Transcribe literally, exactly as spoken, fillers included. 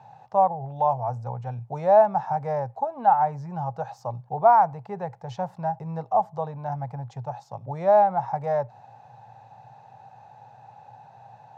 اختاره الله عز وجل. وياما حاجات كنا عايزينها تحصل وبعد كده اكتشفنا ان الافضل انها ما كانتش تحصل. وياما حاجات